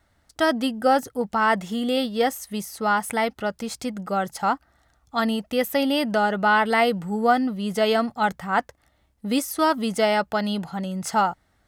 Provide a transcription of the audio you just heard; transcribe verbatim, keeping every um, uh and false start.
अष्टदिग्गज उपाधिले यस विश्वासलाई प्रतिष्ठित गर्छ अनि त्यसैले दरबारलाई भुवन विजयम् अर्थात् विश्व विजय पनि भनिन्छ।